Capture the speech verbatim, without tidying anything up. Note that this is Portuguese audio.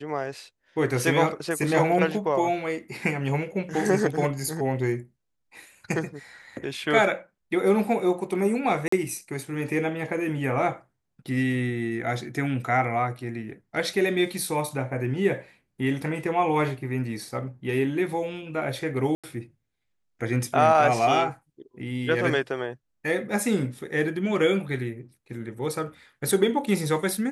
demais. Pô, então você Você, me, compra, você você me costuma arrumou um comprar de qual? cupom aí. Me arruma um cupom, um cupom de desconto aí. Fechou? Cara, eu, eu não com- eu tomei uma vez que eu experimentei na minha academia lá, que acho- tem um cara lá que ele, acho que ele é meio que sócio da academia, e ele também tem uma loja que vende isso, sabe? E aí ele levou um da, acho que é Growth, pra gente Ah, experimentar sim. lá, e Já tomei era, também. é, assim, foi- era de morango que ele, que ele levou, sabe? Mas foi bem pouquinho, assim, só pra experimentar.